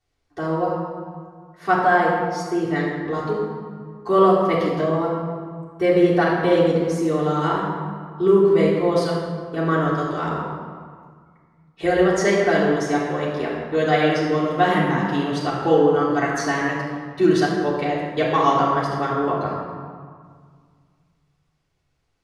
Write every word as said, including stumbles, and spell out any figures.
tawa, fatai Stephen Latu, Kolo Fekitoa, Tevita David Siolaa, Luke V. Koso ja Mano Totaro. He olivat seikkailullisia poikia, joita ei olisi voinut vähemmän kiinnostaa koulun ankarat säännöt, tylsät kokeet ja pahalta maistuva ruoka.